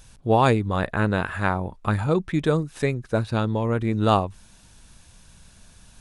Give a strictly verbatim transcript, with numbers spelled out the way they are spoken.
Why, my Anna, how? I hope you don't think that I'm already in love.